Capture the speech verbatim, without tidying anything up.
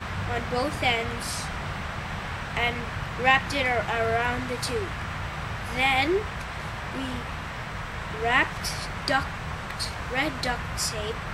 on both ends and wrapped it around the tube. Then we wrapped duct, red duct tape